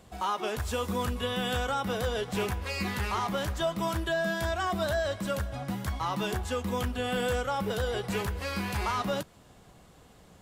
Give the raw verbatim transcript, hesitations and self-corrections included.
አበጀው ጎንደር አበጀው አበጀው ጎንደር አበጀው አበጀው ጎንደር አበጀው አበ